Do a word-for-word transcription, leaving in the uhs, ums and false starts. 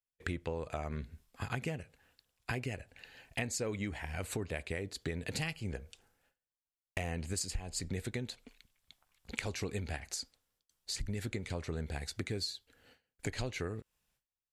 people. Um, I get it. I get it. And so you have for decades been attacking them. And this has had significant cultural impacts, significant cultural impacts, because the culture